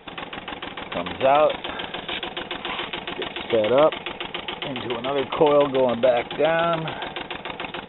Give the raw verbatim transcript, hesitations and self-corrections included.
Comes out, gets fed up into another coil going back down.